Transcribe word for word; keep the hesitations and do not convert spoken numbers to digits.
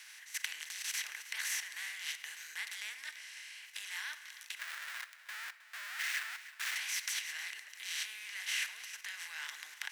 ce qu'elle lit sur le personnage de Madeleine. Et là, et ben, festival, j'ai eu la chance d'avoir non pas